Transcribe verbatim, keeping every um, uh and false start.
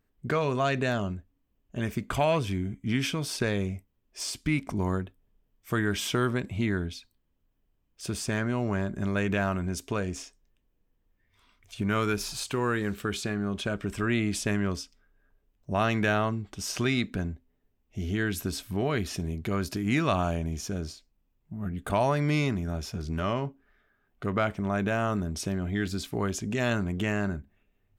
Go, lie down. And if he calls you, you shall say, Speak, Lord, for your servant hears. So Samuel went and lay down in his place. If you know this story in First Samuel chapter three, Samuel's lying down to sleep and he hears this voice and he goes to Eli and he says, Are you calling me? And Eli says, No. Go back and lie down. Then Samuel hears this voice again and again. And